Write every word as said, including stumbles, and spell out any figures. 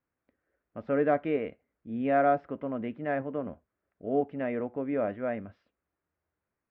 まあ、それだけ言い表すことのできないほどの大きな喜びを味わいます。